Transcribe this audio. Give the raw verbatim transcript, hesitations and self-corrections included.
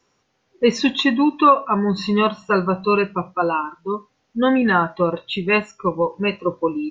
È succeduto a monsignor Salvatore Pappalardo, nominato arcivescovo metropolita